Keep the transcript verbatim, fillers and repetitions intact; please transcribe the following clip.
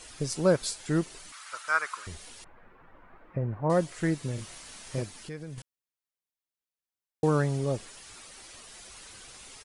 His lips drooped pathetically, and hard treatment had given him a worrying look.